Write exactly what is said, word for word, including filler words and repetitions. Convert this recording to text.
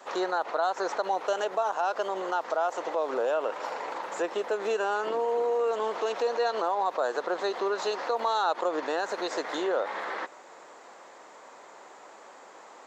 Aqui na praça, eles estão montando é barraca no, na praça do Paulela. Isso aqui tá virando... Eu não tô entendendo não, rapaz. A prefeitura tinha que tomar providência com isso aqui, ó.